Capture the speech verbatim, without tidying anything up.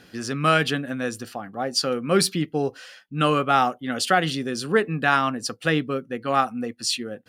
There's emergent and there's defined, right? So most people know about, you know, a strategy that's written down, it's a playbook, they go out and they pursue it.